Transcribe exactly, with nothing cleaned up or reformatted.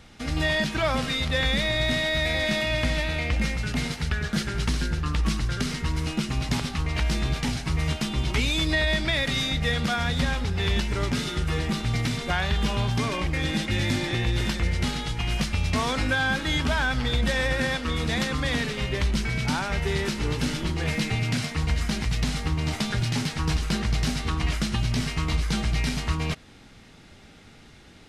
Ne trovi